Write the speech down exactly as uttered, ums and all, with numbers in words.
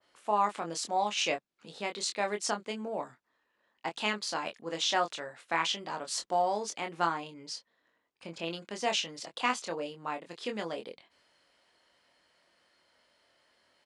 far from the small ship, he had discovered something more. A campsite with a shelter fashioned out of spalls and vines, containing possessions a castaway might have accumulated.